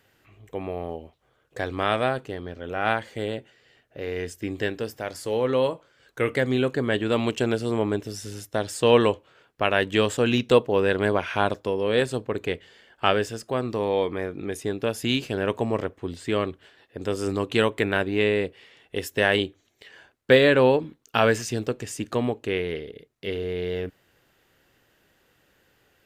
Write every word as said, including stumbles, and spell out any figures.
como calmada, que me relaje. Este, intento estar solo. Creo que a mí lo que me ayuda mucho en esos momentos es estar solo, para yo solito poderme bajar todo eso, porque a veces cuando me, me siento así genero como repulsión, entonces no quiero que nadie esté ahí, pero a veces siento que sí como que eh,